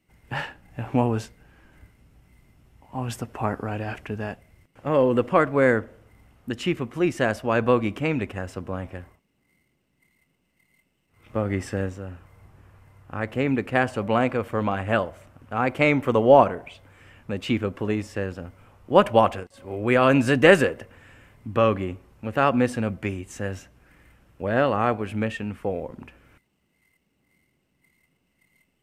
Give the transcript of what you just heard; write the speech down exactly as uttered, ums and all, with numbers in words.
And what was... What was the part right after that? Oh, the part where the chief of police asked why Bogey came to Casablanca. Bogey says, uh, I came to Casablanca for my health. I came for the waters. And the chief of police says, uh, what waters? We are in the desert. Bogey, without missing a beat, says, well, I was misinformed.